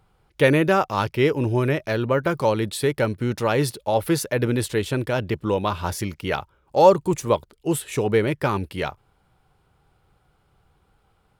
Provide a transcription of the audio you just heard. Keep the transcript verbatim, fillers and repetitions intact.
Canada آکے انہوں نے البرٹا کالج سے کمپیوٹرائزڈ آفس ایڈمنسٹریشن کا ڈپلومہ حاصل کیا اور کچھ وقت اس شعبے میں کام کیا۔